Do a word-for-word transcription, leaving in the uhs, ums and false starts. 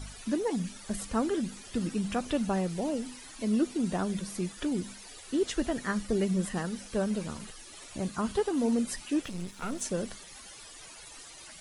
The men, astounded to be interrupted by a boy, and looking down to see two, each with an apple in his hands, turned around, and after a moment's scrutiny answered,